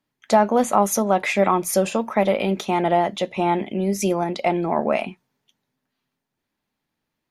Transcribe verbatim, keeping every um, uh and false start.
Douglas also lectured on social credit in Canada, Japan, New Zealand and Norway.